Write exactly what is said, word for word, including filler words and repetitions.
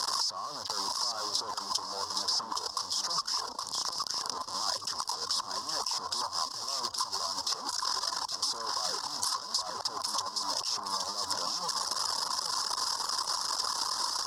song that their reply was open to more than a simple construction. Construction my two clips my net should love loved London, and so by inference, by taking to mean that she loved them.